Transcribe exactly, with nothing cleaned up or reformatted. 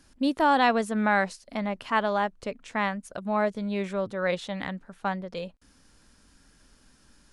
Methought I was immersed in a cataleptic trance of more than usual duration and profundity.